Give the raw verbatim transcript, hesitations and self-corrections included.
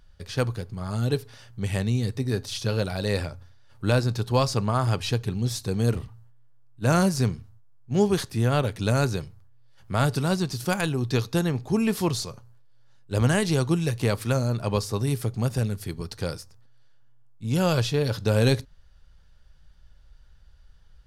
شبكة معارف مهنية تقدر تشتغل عليها، ولازم تتواصل معها بشكل مستمر. لازم، مو باختيارك، لازم معناته لازم تتفاعل وتغتنم كل فرصة. لما أجي أقول لك يا فلان أبى استضيفك مثلا في بودكاست، يا شيخ دايركت